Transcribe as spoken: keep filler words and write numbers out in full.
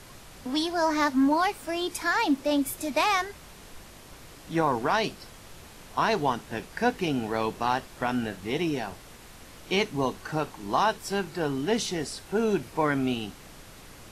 We will have more free time thanks to them. You're right. I want the cooking robot from the video. It will cook lots of delicious food for me.